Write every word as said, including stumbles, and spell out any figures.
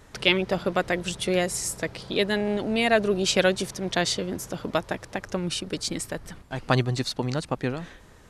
I to chyba tak w życiu jest. Tak jeden umiera, drugi się rodzi w tym czasie, więc to chyba tak, tak to musi być niestety. A jak pani będzie wspominać papieża?